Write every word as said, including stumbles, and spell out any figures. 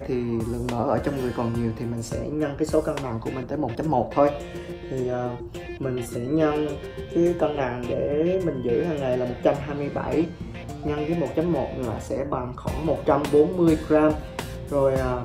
thì lượng mỡ ở trong người còn nhiều thì mình sẽ nhân cái số cân nặng của mình tới một chấm một thôi. Thì uh, mình sẽ nhân cái cân nặng để mình giữ hàng ngày là một trăm hai mươi bảy, nhân với một chấm một là sẽ bằng khoảng một trăm bốn mươi gram. Rồi uh,